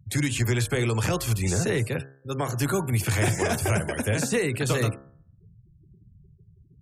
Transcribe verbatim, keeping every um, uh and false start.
tuurtje willen spelen om geld te verdienen. Zeker. Dat mag natuurlijk ook niet vergeten worden op de vrijmarkt. Hè? Zeker, dat, zeker. Dat,